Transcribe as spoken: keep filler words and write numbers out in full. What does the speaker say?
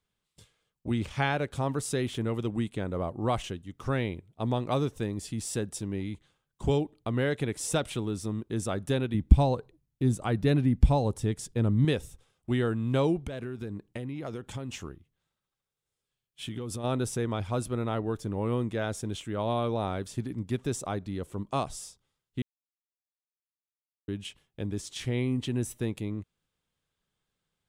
We had a conversation over the weekend about Russia, Ukraine. Among other things, he said to me, quote, American exceptionalism is identity poli- is identity politics and a myth. We are no better than any other country. She goes on to say, my husband and I worked in oil and gas industry all our lives. He didn't get this idea from us. He and this change in his thinking